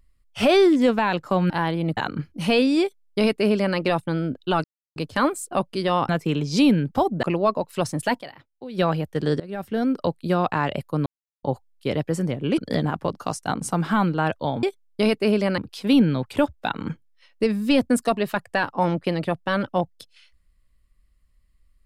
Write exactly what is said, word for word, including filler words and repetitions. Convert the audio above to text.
Hej och välkommen är ju nu den. Hej, jag heter Helena Graflund Lagerkrans och jag är till Gynpodden, psykolog och förlossningsläkare. Och jag heter Lydia Graflund och jag är ekonom och representerar Lynn i den här podcasten som handlar om, jag heter Helena, kvinnokroppen. Det är vetenskaplig fakta om kvinnokroppen och